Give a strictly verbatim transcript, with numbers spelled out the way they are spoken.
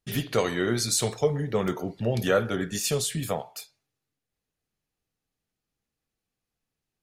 victorieuses sont promues dans le groupe mondial de l'édition suivante.